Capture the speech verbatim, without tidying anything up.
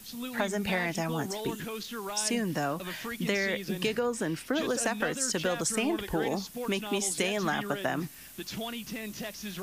present parent I want to be. Soon, though, their giggles and fruitless efforts to build a sand pool make me stay and laugh with them. The twenty ten Texas